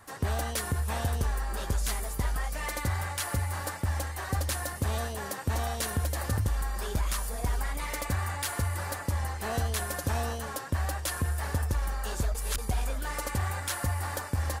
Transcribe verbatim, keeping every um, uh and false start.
Hey, hey, niggas tryna stop my grind. Hey, hey, leave the house without my nine. Hey, hey, is your bitch as bad as mine?